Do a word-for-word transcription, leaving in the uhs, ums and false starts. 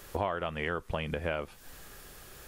hard on the airplane to have